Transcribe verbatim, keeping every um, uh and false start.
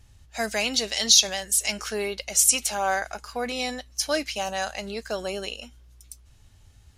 Her range of instruments include a sitar, accordion, toy piano and ukulele.